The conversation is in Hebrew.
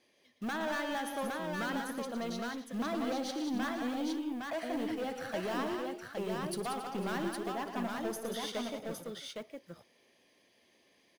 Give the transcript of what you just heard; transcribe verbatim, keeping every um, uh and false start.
מה עליי לעשות, מה אני צריך להשתמש, מה יש לי, מה יש לי, איך אני אחיה את חיי בצורה אופטימלית, אתה יודע כמה חוסר שקט וחוסר שקט